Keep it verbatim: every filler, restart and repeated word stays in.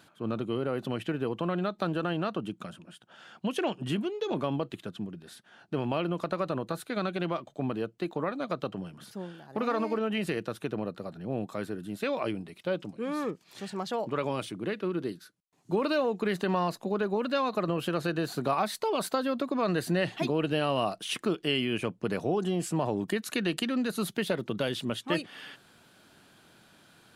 そんな時俺らはいつも一人で大人になったんじゃないなと実感しました。もちろん自分でも頑張ってきたつもりです。でも周りの方々の助けがなければここまでやってこられなかったと思います。これから残りの人生助けてもらった方に恩を返せる人生を歩んでいきたいと思います、うん、そうしましょう。ドラゴンアッシュグレートフルデイズゴールデンをお送りしてます。ここでゴールデンアワーからのお知らせですが、明日はスタジオ特番ですね、はい、ゴールデンアワー祝 エーユー ショップで法人スマホ受付できるんですスペシャルと題しまして、はい、